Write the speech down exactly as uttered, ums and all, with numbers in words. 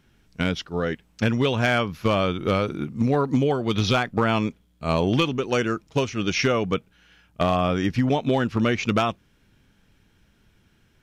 That's great. And we'll have uh, uh, more more with Zach Brown uh, a little bit later, closer to the show. But uh, if you want more information about